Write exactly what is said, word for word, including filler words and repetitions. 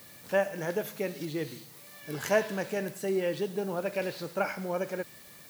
فالهدف كان إيجابي. الخاتمة كانت سيئة جدا، وهذاك علاش نترحم وهذاك علاش